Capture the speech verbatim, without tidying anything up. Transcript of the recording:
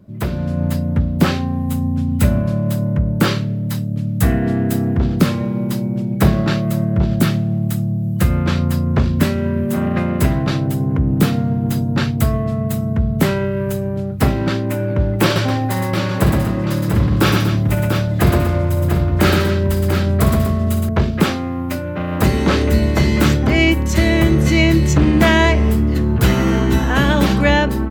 It turns into night. I'll grab